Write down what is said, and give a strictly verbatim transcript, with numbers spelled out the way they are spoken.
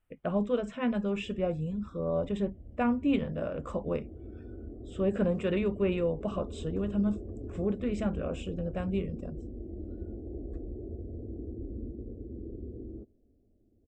然后做的菜呢都是比较迎合就是当地人的口味，所以可能觉得又贵又不好吃，因为他们服务的对象主要是那个当地人这样子。